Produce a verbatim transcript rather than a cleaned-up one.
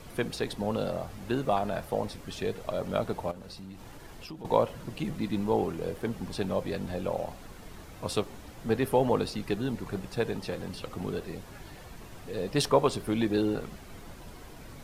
fem seks måneder vedvarende er foran sit budget og er mørkegrøn og sige, super godt, nu giver vi lige din mål femten procent op i anden halvår. Og så med det formål at sige, kan vide, om du kan tage den challenge og komme ud af det. Det skubber selvfølgelig ved,